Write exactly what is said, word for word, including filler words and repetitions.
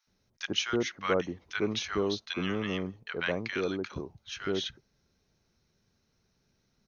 The church body then chose the new name Evangelical Church.